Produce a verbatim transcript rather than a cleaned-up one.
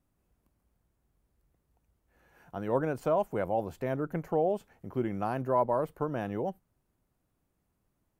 On the organ itself, we have all the standard controls, including nine drawbars per manual.